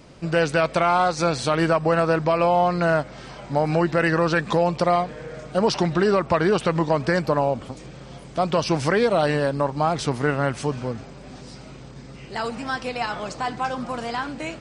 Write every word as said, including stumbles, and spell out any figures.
Desde atrás, salida buena del balón, muy peligrosa en contra. Hemos cumplido el partido, estoy muy contento, ¿no? Tanto a sufrir, es normal sufrir en el fútbol. La última que le hago, ¿está el parón por delante?